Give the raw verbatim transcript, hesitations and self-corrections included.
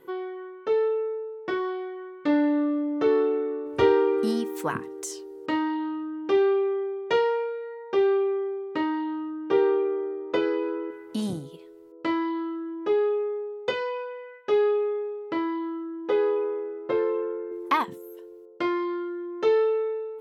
E flat. E. F.